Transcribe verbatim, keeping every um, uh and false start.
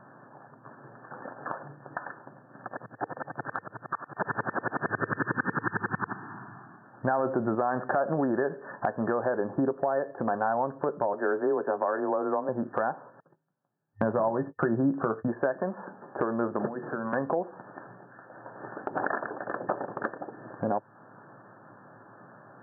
Now that the design's cut and weeded, I can go ahead and heat apply it to my nylon football jersey, which I've already loaded on the heat press. As always, preheat for a few seconds to remove the moisture and wrinkles. And I'll